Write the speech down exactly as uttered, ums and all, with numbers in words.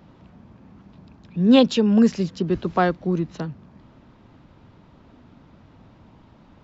Нечем мыслить в тебе, тупая курица.